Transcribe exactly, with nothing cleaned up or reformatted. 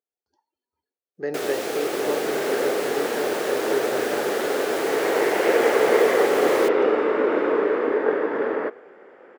Ben presto